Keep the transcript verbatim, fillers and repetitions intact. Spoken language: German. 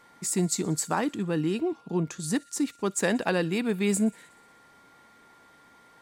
sind sie uns weit überlegen. Rund siebzig Prozent aller Lebewesen